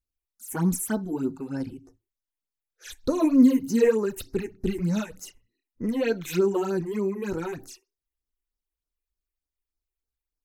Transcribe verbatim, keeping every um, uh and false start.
Сам с собою говорит: «Что мне делать, предпринять? Нет желания умирать».